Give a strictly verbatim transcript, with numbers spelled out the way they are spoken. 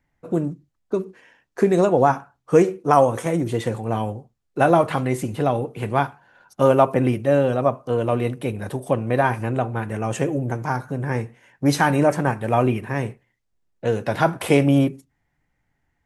คุณก็คือหนึ่งแล้วบอกว่าเฮ้ยเราอะแค่อยู่เฉยๆของเราแล้วเราทำในสิ่งที่เราเห็นว่าเออเราเป็นลีดเดอร์แล้วแบบเออเราเรียนเก่งแต่ทุกคนไม่ได้งั้นเรามาเดี๋ยวเราช่วยอุ้มทั้งภาคขึ้นให้วิชานี้เราถนัดเดี๋ยวเราลีดให้เออแต่ถ้าเคมี